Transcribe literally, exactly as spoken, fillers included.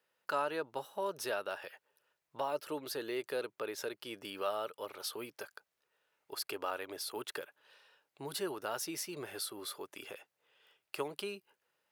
कार्य बहुत ज्यादा है, बाथरूम से लेकर परिसर की दीवार और रसोई तक। उसके बारे में सोचकर मुझे उदासी सी महसूस होती है, क्योंकि